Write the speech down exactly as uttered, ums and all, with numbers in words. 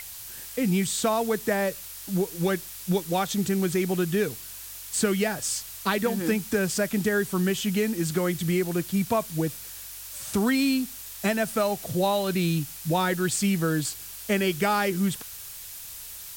And you saw what that what what Washington was able to do. So yes, I don't mm-hmm. think the secondary for Michigan is going to be able to keep up with three N F L quality wide receivers and a guy who's